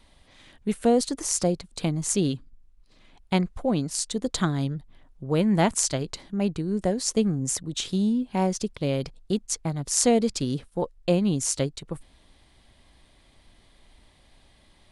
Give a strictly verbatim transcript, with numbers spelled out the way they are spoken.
refers to the state of Tennessee and points to the time when that state may do those things which he has declared it an absurdity for any state to perform.